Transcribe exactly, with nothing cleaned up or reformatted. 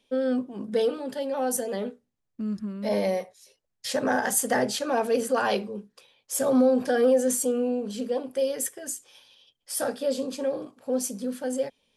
um, bem montanhosa, né? Uhum. É, chama, a cidade chamava Sligo. São montanhas assim gigantescas, só que a gente não conseguiu fazer.